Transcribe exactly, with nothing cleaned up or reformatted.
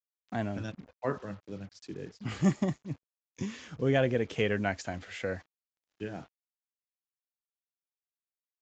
I know. And then heartburn for the next two days. We got to get it catered next time for sure. Yeah.